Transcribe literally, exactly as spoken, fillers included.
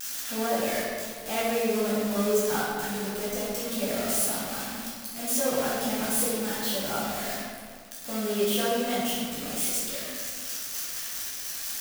However, every woman grows up under the protecting care of someone, and so I cannot say much about her. Only it shall be mentioned to my sisters.